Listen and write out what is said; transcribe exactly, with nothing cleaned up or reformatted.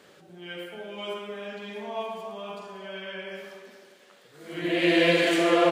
Therefore, the ending of the day,